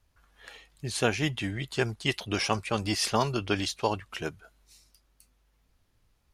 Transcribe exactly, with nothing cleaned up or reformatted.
Il s'agit du huitième titre de champion d'Islande de l'histoire du club.